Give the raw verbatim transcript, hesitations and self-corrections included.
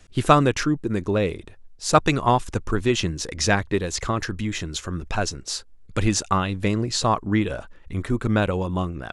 He found the troop in the glade, supping off the provisions exacted as contributions from the peasants, but his eye vainly sought Rita and Cucumetto among them.